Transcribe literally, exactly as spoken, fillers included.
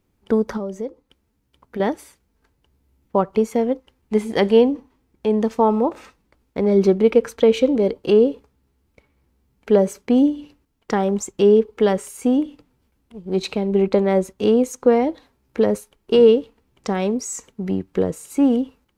two thousand plus forty-seven. This is again in the form of an algebraic expression where A plus B times A plus C, which can be written as A square plus A times B plus C,